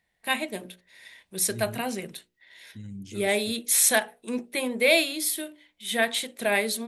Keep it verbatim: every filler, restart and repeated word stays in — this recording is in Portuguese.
carregando, você está Uhum. trazendo. Hum, E justo. aí, sa entender isso já te traz um